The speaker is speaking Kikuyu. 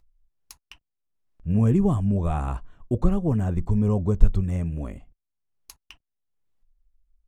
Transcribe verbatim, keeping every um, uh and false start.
Mweri wa Mũgaa ũkoragwo na thikũ mĩrongo ĩtatũ na ĩmwe.